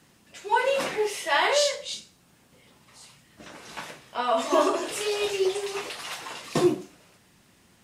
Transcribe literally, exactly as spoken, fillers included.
twenty percent? Oh.